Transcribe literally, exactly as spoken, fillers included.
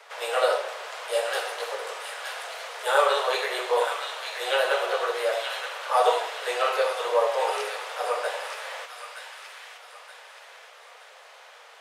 നിങ്ങൾ എന്നെ കുറ്റപ്പെടുത്തുകയാണ്. ഞാൻ ഇവിടെ പോയി കഴിയുമ്പോൾ നിങ്ങൾ എന്നെ കുറ്റപ്പെടുത്തിയാൽ അതും നിങ്ങൾക്ക് അതൊരു കുഴപ്പമില്ല. അതുകൊണ്ട്